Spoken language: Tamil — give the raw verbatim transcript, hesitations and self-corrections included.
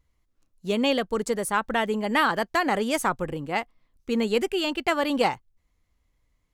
எண்ணெய்ல பொரிச்சத சாப்பிடாதீங்கன்னா அதத்தான் நெறைய சாப்பிடுறீங்க, பின்ன எதுக்கு என்கிட்ட வர்றீங்க?